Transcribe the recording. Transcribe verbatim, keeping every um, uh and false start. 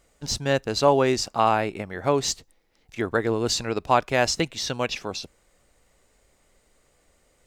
I'm Smith. As always, I am your host. If you're a regular listener to the podcast, thank you so much for